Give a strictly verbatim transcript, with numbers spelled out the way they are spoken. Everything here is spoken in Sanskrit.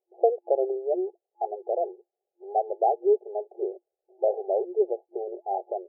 संस्करणीयम्। अनन्तरं मम बागेज् मध्ये बहुमौल्यवस्तूनि आसन्।